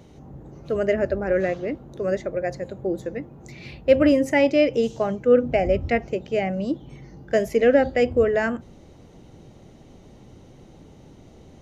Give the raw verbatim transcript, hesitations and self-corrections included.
তোমাদের হয়তো ভালো লাগবে, তোমাদের সবার কাছে হয়তো পৌঁছবে। এরপর ইনসাইডের এই কন্ট্যুর প্যালেটটার থেকে আমি কনসিলারও অ্যাপ্লাই করলাম।